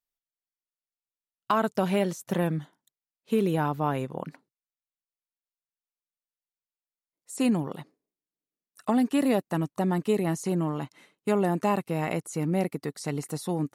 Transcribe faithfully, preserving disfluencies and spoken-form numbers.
Arto Hellström, Hiljaa vaivun. Sinulle. Olen kirjoittanut tämän kirjan sinulle, jolle on tärkeää etsiä merkityksellistä suuntaa